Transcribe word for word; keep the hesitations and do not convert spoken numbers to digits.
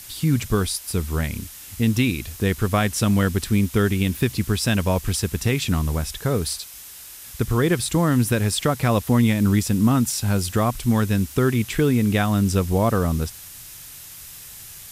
huge bursts of rain. Indeed, they provide somewhere between thirty and fifty percent of all precipitation on the West Coast. The parade of storms that has struck California in recent months has dropped more than thirty trillion gallons of water on the